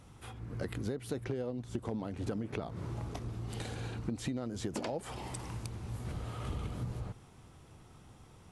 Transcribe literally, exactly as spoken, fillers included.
selbsterklärend, sie kommen eigentlich damit klar. Benzinhahn ist jetzt auf.